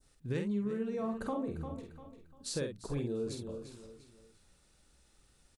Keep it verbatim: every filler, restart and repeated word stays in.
"Then you really are coming," said Queen Elizabeth.